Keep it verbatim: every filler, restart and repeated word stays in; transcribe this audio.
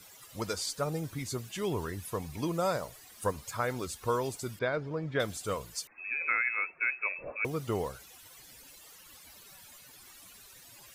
with a stunning piece of jewelry from Blue Nile. From timeless pearls to dazzling gemstones, Lador.